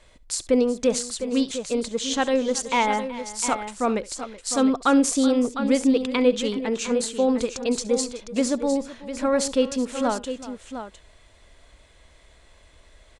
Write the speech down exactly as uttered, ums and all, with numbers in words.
Spinning discs reached into the shadowless air, sucked from it some unseen rhythmic energy and transformed it into this visible, coruscating flood.